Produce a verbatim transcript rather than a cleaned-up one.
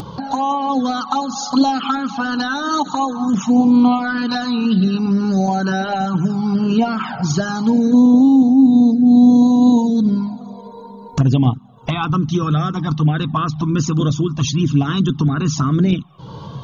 وأصلح فلا خوف عليهم ولا هم يحزنون। तर्जुमा, ए आदम की औलाद, अगर तुम्हारे पास तुम में से वो रसूल तशरीफ लाएं जो तुम्हारे सामने